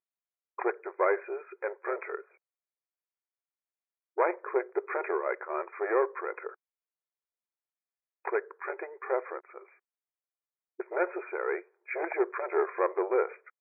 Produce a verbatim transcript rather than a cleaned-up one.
Click Devices and Printers. Right-click the printer icon for your printer. Click Printing Preferences. If necessary, choose your printer from the list.